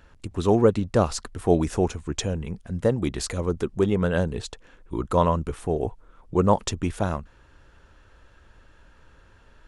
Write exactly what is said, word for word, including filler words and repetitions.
It was already dusk before we thought of returning, and then we discovered that William and Ernest, who had gone on before, were not to be found.